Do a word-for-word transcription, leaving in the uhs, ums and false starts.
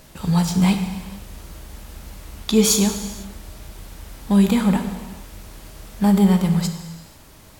おまじない。ぎゅうしよ、おいでほら、なでなでもして。